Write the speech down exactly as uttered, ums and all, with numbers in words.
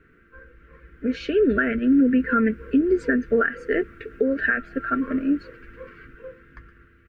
Machine learning will become an indispensable asset to all types of companies.